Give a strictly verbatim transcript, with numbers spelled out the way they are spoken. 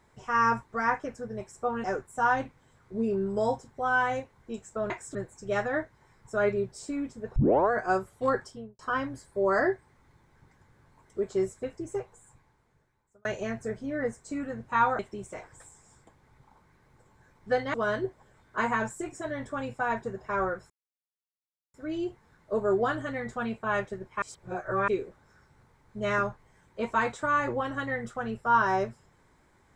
have brackets with an exponent outside, we multiply the exponents together. So I do two to the power of fourteen times four, which is fifty-six. So my answer here is two to the power of fifty-six. The next one, I have six hundred twenty-five to the power of three over one hundred twenty-five to the power of two. Now, if I try one hundred twenty-five